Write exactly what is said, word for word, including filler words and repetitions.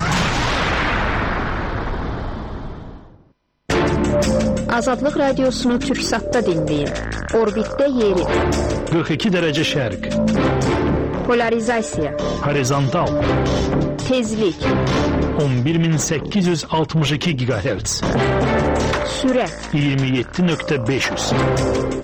Azadlıq Radiosunu Türksatda dinleyin. Orbitdə yeri. qırx iki dərəcə şərq. Polarizasiya. Horizontal. Tezlik. on bir min səkkiz yüz altmış iki gigahertz. Sürət. iyirmi yeddi nöqtə beş yüz.